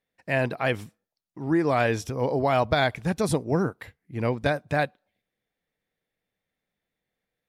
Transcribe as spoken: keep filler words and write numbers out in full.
And I've realized a, a while back that doesn't work. You know, that that